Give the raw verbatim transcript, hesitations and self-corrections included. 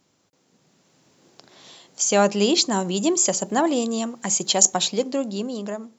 все отлично увидимся с обновлением а сейчас пошли к другим играм